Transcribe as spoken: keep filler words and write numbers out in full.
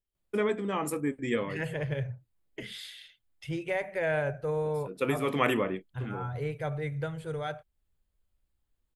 भाई तुमने आंसर दे दिया भाई। ठीक है क- तो अच्छा चलो, इस बार अब तुम्हारी बारी, तुम हाँ, बोलो। एक अब एकदम शुरुआत